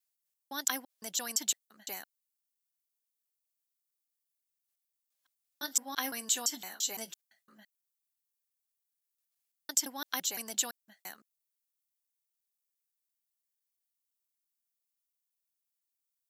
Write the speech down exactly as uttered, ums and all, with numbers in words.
want I want the join to jam jam. Want want I enjoy to jam jam the jam. Want to want I join the join jam.